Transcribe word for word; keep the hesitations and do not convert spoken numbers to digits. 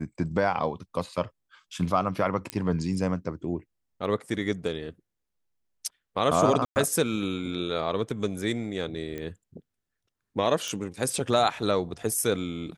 تتباع او تتكسر، عشان فعلا في عربيات كتير بنزين زي ما انت بتقول. عربيات كتير جدا يعني. ما اعرفش برضه، اه بحس العربيات البنزين يعني، ما اعرفش، بتحس شكلها احلى، وبتحس ال...